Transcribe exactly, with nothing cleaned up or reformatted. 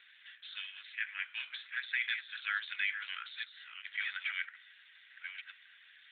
So in my books, I say this deserves a name. If you enjoyed it,